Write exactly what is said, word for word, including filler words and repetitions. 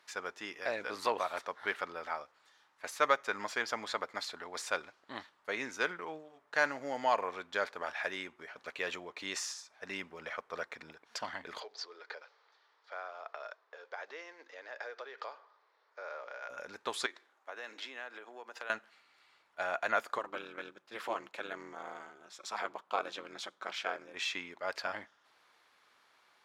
ثبتيه ايه بالضبط على تطبيق هذا. فالسبت المصريين يسموه سبت نفسه اللي هو السله. م. فينزل وكانوا هو مار الرجال تبع الحليب ويحط لك يا جوا كيس حليب ولا يحط لك الخبز ولا كذا. فبعدين يعني هذه طريقه للتوصيل. بعدين جينا اللي هو مثلا انا اذكر بالتليفون كلم صاحب بقاله جاب لنا سكر شاي من الشيء بعتها